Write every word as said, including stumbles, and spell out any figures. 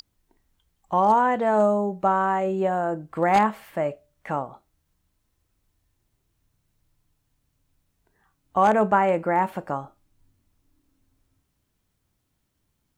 autobiographical, autobiographical.